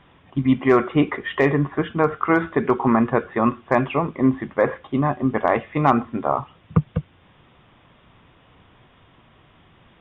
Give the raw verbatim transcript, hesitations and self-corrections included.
Die Bibliothek stellt inzwischen das größte Dokumentationszentrum in Südwestchina im Bereich Finanzen dar.